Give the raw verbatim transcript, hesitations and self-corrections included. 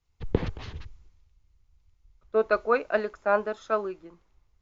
кто такой александр шалыгин?